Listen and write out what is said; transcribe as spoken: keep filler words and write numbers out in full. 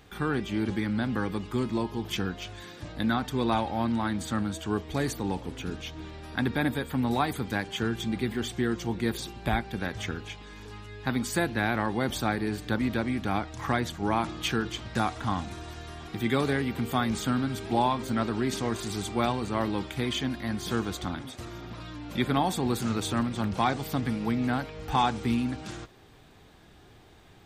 encourage you to be a member of a good local church and not to allow online sermons to replace the local church, and to benefit from the life of that church and to give your spiritual gifts back to that church. Having said that, our website is w w w dot christ rock church dot com. If you go there, you can find sermons, blogs, and other resources, as well as our location and service times. You can also listen to the sermons on Bible Thumping Wingnut, Podbean,